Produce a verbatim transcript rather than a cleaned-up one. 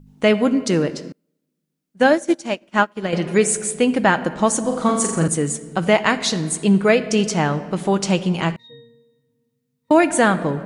They wouldn't do it. Those who take calculated risks think about the possible consequences of their actions in great detail before taking action. For example,